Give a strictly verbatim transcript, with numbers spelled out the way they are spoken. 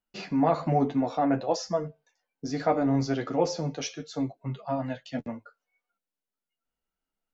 Mahmoud Mohammed Osman. Sie haben unsere große Unterstützung und Anerkennung.